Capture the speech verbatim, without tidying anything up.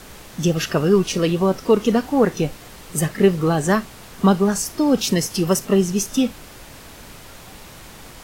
Девушка выучила его от корки до корки, закрыв глаза, могла с точностью воспроизвести